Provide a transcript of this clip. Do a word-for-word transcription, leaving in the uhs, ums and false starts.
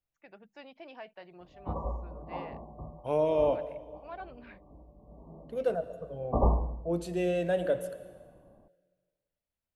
けど、普通に手に入ったりもしますので、ああ。なんかね、困らない。ってことは、なんかその、お家で何か作